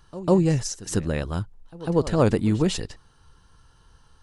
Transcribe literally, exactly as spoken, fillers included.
"Oh yes," said Layla. "I will tell her that you wish it."